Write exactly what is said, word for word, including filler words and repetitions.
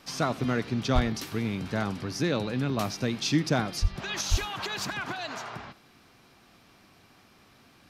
South American giant bringing down Brazil in a last eight shootout. The shock has happened!